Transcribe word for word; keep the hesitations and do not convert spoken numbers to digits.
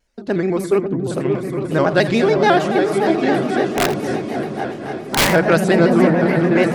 Também mostrou tudo. Não, a da Guilherme acho que é isso aí. Vai pra cena do